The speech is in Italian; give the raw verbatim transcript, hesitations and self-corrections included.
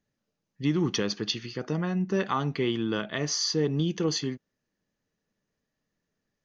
Riduce specificatamente anche il S-nitrosilcilosi.